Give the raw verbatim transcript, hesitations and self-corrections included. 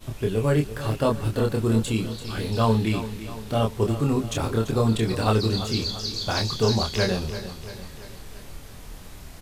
పిల్లవాడి ఖాతా భద్రత గురించి భయంగా ఉండి, తన పొదుపును జాగ్రత్తగా ఉంచే విధాల గురించి బ్యాంకుతో మాట్లాడాను.